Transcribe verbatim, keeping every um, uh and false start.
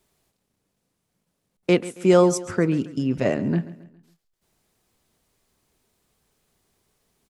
It feels pretty even.